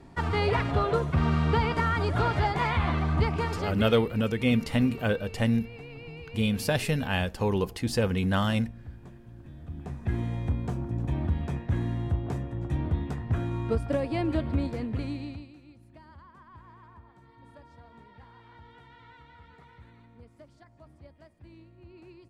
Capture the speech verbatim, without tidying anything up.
Another another game, ten uh, a ten game session, a total of two seventy-nine.